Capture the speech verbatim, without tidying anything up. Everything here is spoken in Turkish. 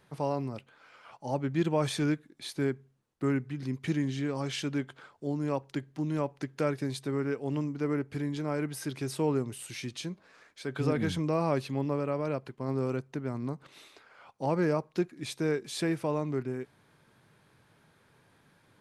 falan var. Abi bir başladık işte, böyle bildiğim pirinci haşladık, onu yaptık, bunu yaptık derken işte böyle onun bir de böyle pirincin ayrı bir sirkesi oluyormuş sushi için. İşte kız Hmm. arkadaşım daha hakim, onunla beraber yaptık, bana da öğretti bir yandan. Abi yaptık işte şey falan böyle